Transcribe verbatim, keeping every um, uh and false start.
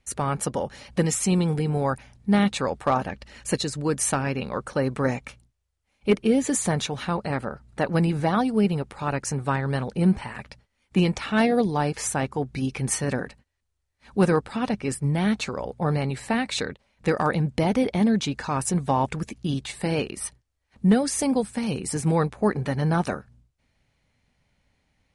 responsible than a seemingly more natural product, such as wood siding or clay brick. It is essential, however, that when evaluating a product's environmental impact, the entire life cycle be considered. Whether a product is natural or manufactured, there are embedded energy costs involved with each phase. No single phase is more important than another.